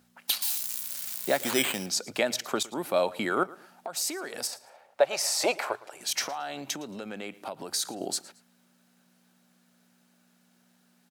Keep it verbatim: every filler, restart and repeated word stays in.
The accusations against Chris Rufo here are serious, that he secretly is trying to eliminate public schools.